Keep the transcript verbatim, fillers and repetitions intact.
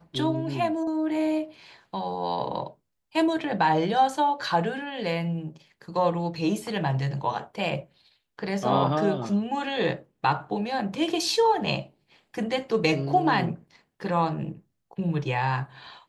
각종 음, 해물에 어 해물을 말려서 가루를 낸 그거로 베이스를 만드는 것 같아. 그래서 그 아하, 국물을 맛보면 되게 시원해. 근데 또 음, 매콤한 그런 국물이야.